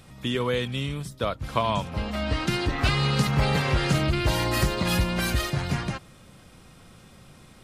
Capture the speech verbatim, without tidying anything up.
วี โอ เอ นิวส์ ดอท คอม